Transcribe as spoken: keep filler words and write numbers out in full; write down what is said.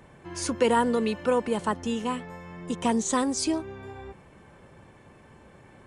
superando mi propia fatiga y cansancio?